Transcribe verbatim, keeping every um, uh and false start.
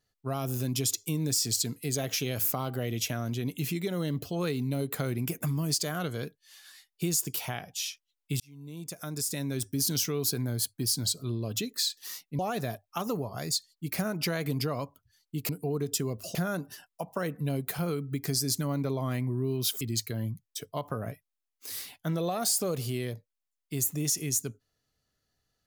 rather than just in the system is actually a far greater challenge. And if you're going to employ no code and get the most out of it, here's the catch, is you need to understand those business rules and those business logics. Apply that. Otherwise, you can't drag and drop. You can order to apply. You can't operate no code because there's no underlying rules it is going to operate. And the last thought here is this is the